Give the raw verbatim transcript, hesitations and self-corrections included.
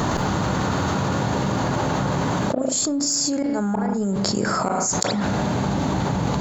очень сильно маленькие хаски